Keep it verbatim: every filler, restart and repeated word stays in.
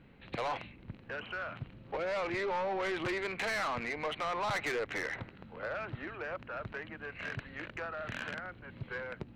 Hello? Yes, sir. Well, you always leaving town. You must not like it up here. Well, you left. I figured that if you got out of town, that uh,